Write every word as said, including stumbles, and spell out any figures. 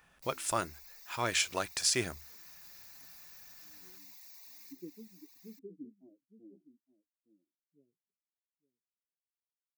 What fun! How I should like to see him.